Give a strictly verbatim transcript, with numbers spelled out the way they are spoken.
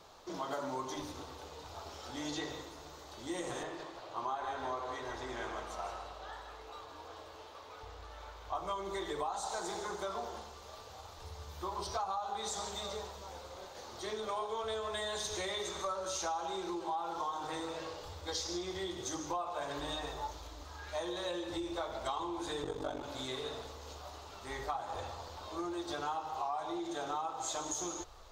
मगर मोटी लीजिए, ये हैं हमारे मौलवी नज़ीर अहमद साहब। अब मैं उनके लिबास का जिक्र करूं तो उसका हाल भी सुन लीजिए। जिन लोगों ने उन्हें स्टेज पर शाली रूमाल बांधे, कश्मीरी जुब्बा पहने, एल एल डी का गाउन ज़ेबतन किए देखा है, उन्होंने जनाब आली जनाब शमसुल